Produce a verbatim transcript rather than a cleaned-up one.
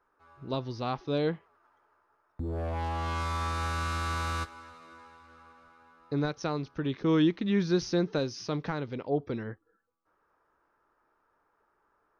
levels off there. And that sounds pretty cool. You could use this synth as some kind of an opener.